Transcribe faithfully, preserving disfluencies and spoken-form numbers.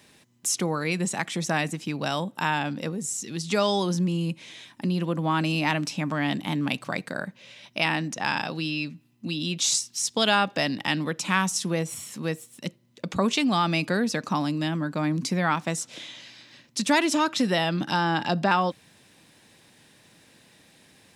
story, this exercise, if you will. Um, it was it was Joel, it was me, Anita Wadhwani, Adam Tamburin, and Mike Riker. And uh, we we each split up and, and were tasked with with approaching lawmakers or calling them or going to their office to try to talk to them uh, about